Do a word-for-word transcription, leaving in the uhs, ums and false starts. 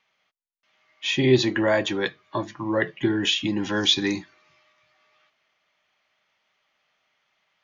She is a graduate of Rutgers University.